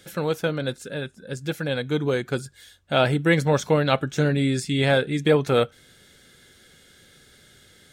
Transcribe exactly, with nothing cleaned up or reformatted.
different with him, and it's it's, it's different in a good way because uh, he brings more scoring opportunities. He has he's be able to